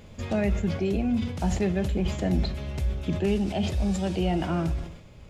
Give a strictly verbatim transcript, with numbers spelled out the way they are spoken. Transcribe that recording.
Zu dem, was wir wirklich sind. Die bilden echt unsere D N A.